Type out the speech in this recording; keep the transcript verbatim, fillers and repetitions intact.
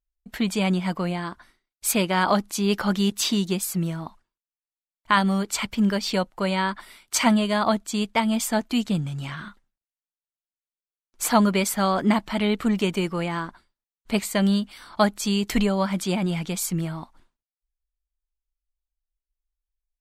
풀지 아니하고야 새가 어찌 거기 치이겠으며 아무 잡힌 것이 없고야 장애가 어찌 땅에서 뛰겠느냐. 성읍에서 나팔을 불게 되고야 백성이 어찌 두려워하지 아니하겠으며